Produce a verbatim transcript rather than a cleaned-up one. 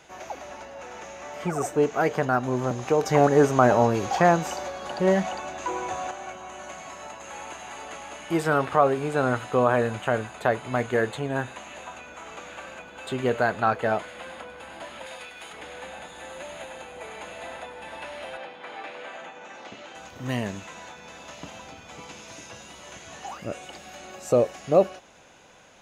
He's asleep. I cannot move him. Jolteon is my only chance here. He's gonna probably he's gonna go ahead and try to attack my Giratina to get that knockout. Man. So nope.